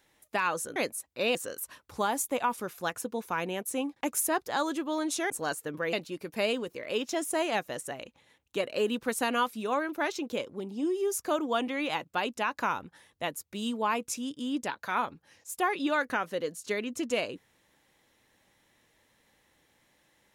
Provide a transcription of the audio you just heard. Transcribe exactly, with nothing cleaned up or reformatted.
thousands answers. Plus, they offer flexible financing, accept eligible insurance less than brand you could pay with your H S A F S A. Get eighty percent off your impression kit when you use code WONDERY at byte dot com. That's B Y T E dot com. Start your confidence journey today.